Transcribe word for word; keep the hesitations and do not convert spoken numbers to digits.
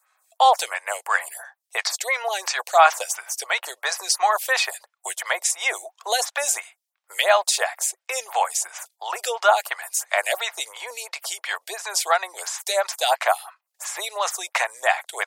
Ultimate no-brainer. It streamlines your processes to make your business more efficient, which makes you less busy. Mail checks, invoices, legal documents, and everything you need to keep your business running with Stamps dot com. Seamlessly connect with